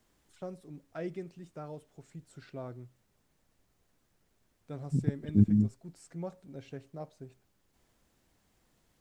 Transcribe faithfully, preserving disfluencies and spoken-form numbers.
pflanzt, um eigentlich daraus Profit zu schlagen. Dann hast du ja im Endeffekt was Gutes gemacht mit einer schlechten Absicht.